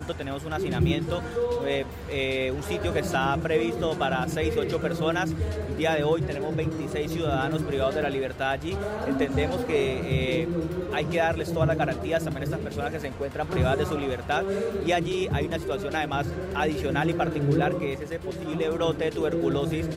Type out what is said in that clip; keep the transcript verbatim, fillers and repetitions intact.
Tenemos un hacinamiento, eh, eh, un sitio que está previsto para seis, ocho personas. El día de hoy tenemos veintiséis ciudadanos privados de la libertad allí. Entendemos que eh, hay que darles todas las garantías también a estas personas que se encuentran privadas de su libertad. Y allí hay una situación además adicional y particular, que es ese posible brote de tuberculosis